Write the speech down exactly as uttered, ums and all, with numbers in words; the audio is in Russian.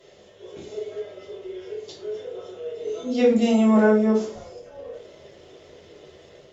евгений муравьев